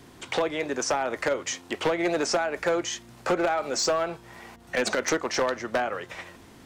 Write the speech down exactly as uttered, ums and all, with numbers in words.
plug into the side of the coach. You plug it into the side of the coach, put it out in the sun, and it's going to trickle charge your battery.